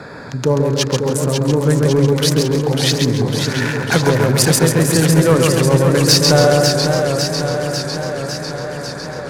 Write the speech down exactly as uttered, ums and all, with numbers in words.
dólares por produção, noventa e oito por cento do combustível. Agora, mil seiscentos e seis milhões provavelmente está